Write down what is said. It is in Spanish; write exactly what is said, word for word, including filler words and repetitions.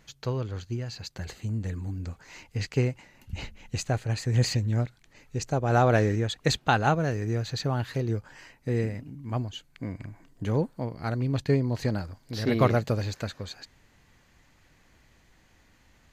todos los días hasta el fin del mundo. Es que esta frase del Señor, esta palabra de Dios, es palabra de Dios, es evangelio. Eh, vamos, yo ahora mismo estoy emocionado de sí. recordar todas estas cosas.